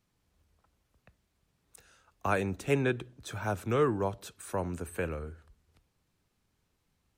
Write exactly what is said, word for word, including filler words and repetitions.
I intended to have no rot from the fellow.